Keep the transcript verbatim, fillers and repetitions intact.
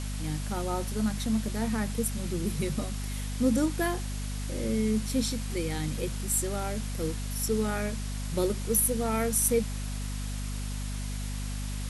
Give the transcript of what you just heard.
Yani kahvaltıdan akşama kadar herkes noodle yiyor. Noodle da e, çeşitli, yani etlisi var, tavuklusu var, balıklısı var, sep